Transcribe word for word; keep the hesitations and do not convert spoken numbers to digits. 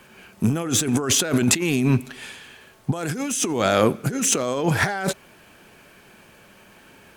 Notice in verse seventeen, but whoso, whoso hath